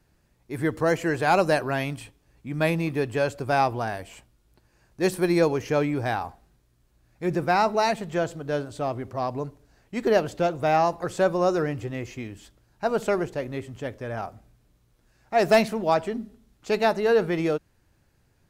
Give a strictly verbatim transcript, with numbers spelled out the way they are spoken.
If your pressure is out of that range, you may need to adjust the valve lash. This video will show you how. If the valve lash adjustment doesn't solve your problem, you could have a stuck valve or several other engine issues. Have a service technician check that out. Hey, thanks for watching. Check out the other videos.